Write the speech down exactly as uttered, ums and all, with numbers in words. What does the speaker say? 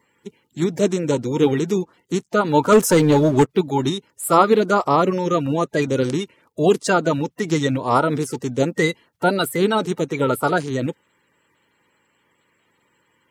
ಯುದ್ಧದಿಂದ ದೂರ ಉಳಿದು ಇತ್ತ ಮೊಘಲ್ ಸೈನ್ಯವು ಒಟ್ಟುಗೂಡಿ ಸಾವಿರದ ಆರುನೂರ ಮೂವತ್ತೈದರಲ್ಲಿ ಓರ್ಚಾದ ಮುತ್ತಿಗೆಯನ್ನು ಆರಂಭಿಸುತ್ತಿದ್ದಂತೆ ತನ್ನ ಸೇನಾಧಿಪತಿಗಳ ಸಲಹೆಯನ್ನು